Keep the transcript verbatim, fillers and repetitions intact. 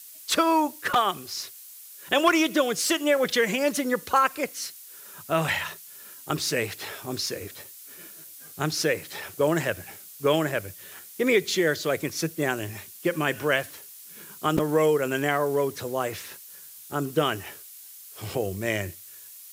two comes. And what are you doing? Sitting there with your hands in your pockets? Oh, yeah, I'm saved. I'm saved. I'm saved. I'm going to heaven. I'm going to heaven. Give me a chair so I can sit down and get my breath on the road, on the narrow road to life. I'm done. Oh, man.